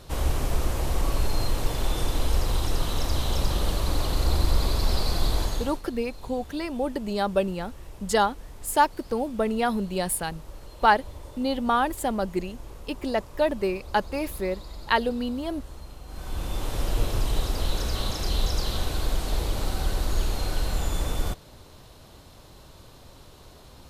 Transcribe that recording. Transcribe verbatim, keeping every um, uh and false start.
ਰੁੱਖ ਦੇ ਖੋਖਲੇ ਮੁੱਢ ਦੀਆਂ ਬਣੀਆਂ ਜਾਂ ਸੱਕ ਤੋਂ ਬਣੀਆਂ ਹੁੰਦੀਆਂ ਸਨ, ਪਰ ਨਿਰਮਾਣ ਸਮੱਗਰੀ ਇੱਕ ਲੱਕੜ ਦੇ ਅਤੇ ਫਿਰ ਐਲੂਮੀਨੀਅਮ